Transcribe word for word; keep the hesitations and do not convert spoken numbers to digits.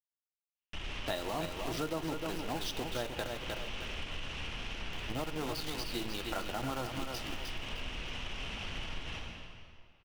Таиланд уже давно признал, что проект партнер в осуществлении программы развития.